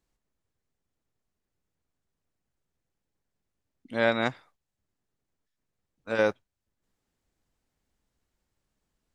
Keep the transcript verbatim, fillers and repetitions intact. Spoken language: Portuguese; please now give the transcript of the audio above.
É, né? É,